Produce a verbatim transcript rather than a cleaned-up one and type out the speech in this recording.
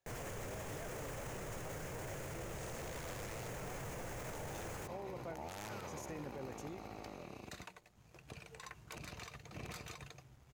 All about sustainability.